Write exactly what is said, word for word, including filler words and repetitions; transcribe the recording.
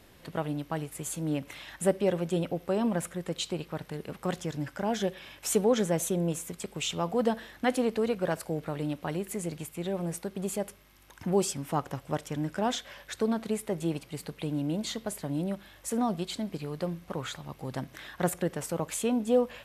Управления полиции семьи. За первый день О П М раскрыто четыре квартирных кражи. Всего же за семь месяцев текущего года на территории городского управления полиции зарегистрированы сто пятьдесят восемь фактов квартирных краж, что на триста девять преступлений меньше по сравнению с аналогичным периодом прошлого года. Раскрыто сорок семь дел,